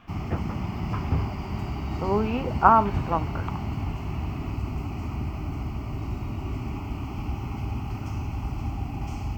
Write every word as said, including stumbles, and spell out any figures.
Луи Армстронг.